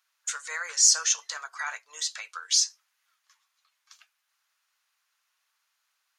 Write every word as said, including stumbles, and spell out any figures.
for various social democratic newspapers.